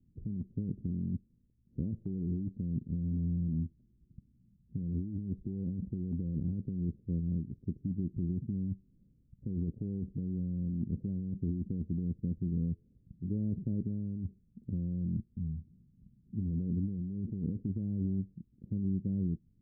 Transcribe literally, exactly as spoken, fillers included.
pretty short time. That's really recent, and um, you know, the reason is still unclear, but I think it's for like strategic positioning. Because of course they um it's like natural resources there, especially the gas pipeline. Um, mm. You know, they're doing military exercises, hundreds of thousands.